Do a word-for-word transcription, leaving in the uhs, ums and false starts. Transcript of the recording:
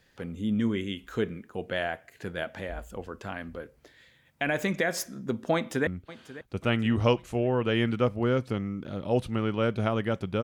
And he knew he couldn't go back to that path over time. But and I think that's the point today. The thing you hoped for, they ended up with, and ultimately led to how they got the